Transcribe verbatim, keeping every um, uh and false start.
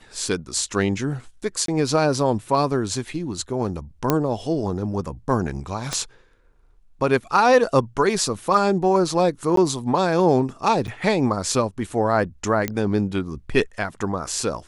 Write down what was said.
said the stranger, fixing his eyes on father as if he was going to burn a hole in him with a burning glass. "But if I'd a brace of fine boys like those of my own, I'd hang myself before I'd drag them into the pit after myself."